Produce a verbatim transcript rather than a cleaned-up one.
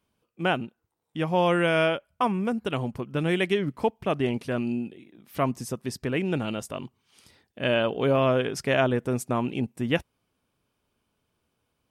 Men jag har uh, använt den här HomePod. Den har ju legat urkopplad egentligen fram tills att vi spelar in den här nästan. Uh, och jag ska i ärlighetens namn inte jätte